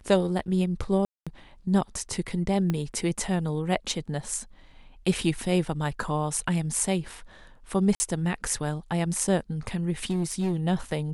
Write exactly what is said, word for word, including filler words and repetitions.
though let me implore you not to condemn me to eternal wretchedness. If you favour my cause, I am safe, for Mister Maxwell, I am certain, can refuse you nothing.